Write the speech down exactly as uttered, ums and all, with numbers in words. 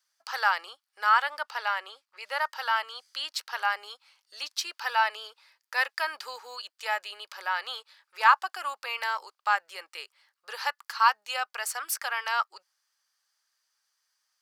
फलानि, नारङ्गफलानि, विदरफलानि, पीच् फलानि, लिच्ची फलानि, कर्कन्धूः इत्यादीनि फलानि व्यापकरूपेण उत्पाद्यन्ते। बृहत् खाद्य प्रसंस्करण